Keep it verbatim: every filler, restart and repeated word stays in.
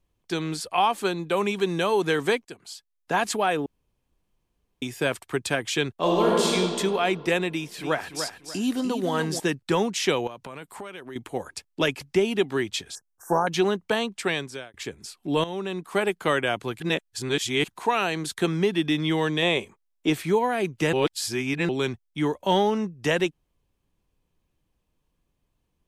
Victims often don't even know they're victims. That's why theft protection alerts you to identity threats, even the ones that don't show up on a credit report, like data breaches, fraudulent bank transactions, loan and credit card applications, crimes committed in your name. If your identity is in your own dedicated